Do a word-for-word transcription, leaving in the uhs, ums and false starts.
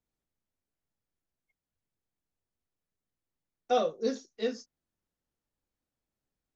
Oh, it's it's